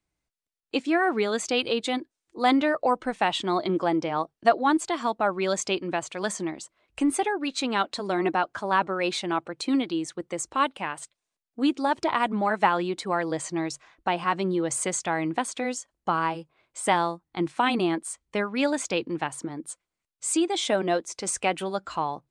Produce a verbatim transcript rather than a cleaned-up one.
If you're a real estate agent, lender, or professional in Glendale that wants to help our real estate investor listeners, consider reaching out to learn about collaboration opportunities with this podcast. We'd love to add more value to our listeners by having you assist our investors buy, sell, and finance their real estate investments. See the show notes to schedule a call